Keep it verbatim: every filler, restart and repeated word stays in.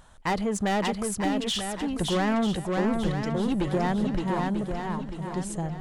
At his majesty's speech, the ground opened, and he began the path to descent.